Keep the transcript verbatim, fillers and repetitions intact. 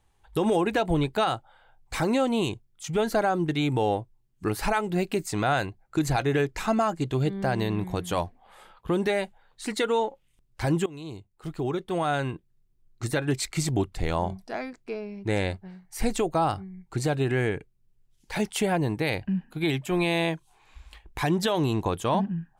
너무 어리다 보니까 당연히 주변 사람들이 뭐 물론 사랑도 했겠지만 그 자리를 탐하기도 했다는 음. 거죠. 그런데 실제로 단종이 그렇게 오랫동안 그 자리를 지키지 못해요. 음, 짧게. 네, 네. 세조가 음. 그 자리를 탈취하는데 음. 그게 일종의 반정인 거죠. 음.